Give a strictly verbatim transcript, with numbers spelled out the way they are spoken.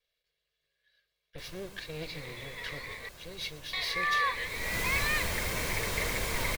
Before creating a new topic, please use the search.